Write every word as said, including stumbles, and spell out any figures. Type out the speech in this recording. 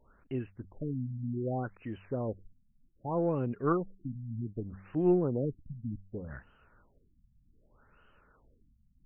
is the time you ask yourself, how on earth have you been fooling us to be there?